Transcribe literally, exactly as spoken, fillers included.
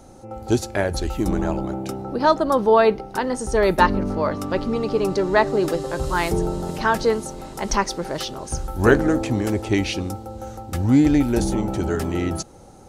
This adds a human element. We help them avoid unnecessary back and forth by communicating directly with our clients' accountants and tax professionals. Regular communication, really listening to their needs.